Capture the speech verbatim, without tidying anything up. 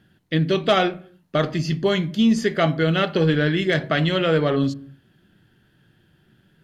En total, participó en quince campeonatos de la Liga Española de Baloncesto.